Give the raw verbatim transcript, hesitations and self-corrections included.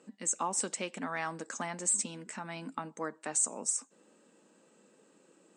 is also taken around the clandestine coming on board vessels.